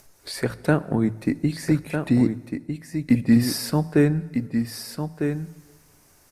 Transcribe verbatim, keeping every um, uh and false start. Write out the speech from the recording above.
Certains ont été exécutés et des centaines et des centaines